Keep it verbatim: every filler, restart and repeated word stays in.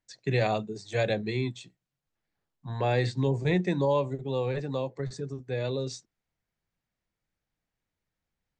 criadas diariamente, mas noventa e nove vírgula noventa e nove por cento delas